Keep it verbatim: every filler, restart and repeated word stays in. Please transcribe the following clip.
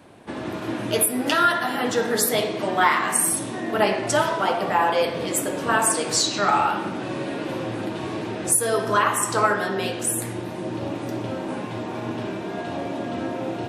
It's not one hundred percent glass. What I don't like about it is the plastic straw. So Glass Dharma makes